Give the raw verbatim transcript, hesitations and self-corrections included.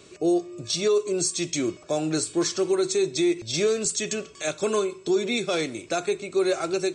ও Jio institute. Congress প্রশ্ন করেছে যে জিও ইনস্টিটিউট এখনোই তৈরি হয়নি, তাকে কি করে আগে থেকে